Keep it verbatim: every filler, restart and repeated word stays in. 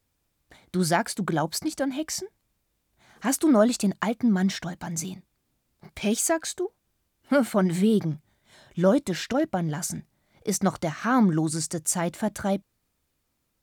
Du sagst, du glaubst nicht an Hexen? Hast du neulich den alten Mann stolpern sehen? Pech, sagst du? Von wegen. Leute stolpern lassen ist noch der harmloseste Zeitvertreib,